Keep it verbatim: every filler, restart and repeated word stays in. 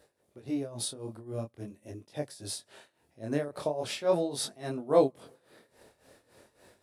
but he also grew up in, in Texas. And they are called Shovels and Rope.